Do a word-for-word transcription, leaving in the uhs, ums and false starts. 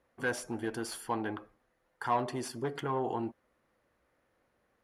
Westen wird es von den Countys Wicklow und